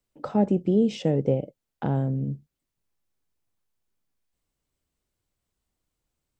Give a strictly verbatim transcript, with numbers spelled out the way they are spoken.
Cardi B showed it. Um,